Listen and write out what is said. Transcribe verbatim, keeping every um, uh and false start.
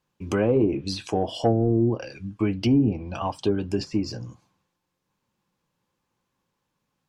Braves for Hall Breeden after the season.